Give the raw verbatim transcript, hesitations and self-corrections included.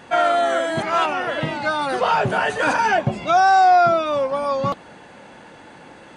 Hey, got it. Got it. Come on, raise your hands. Whoa, whoa, whoa.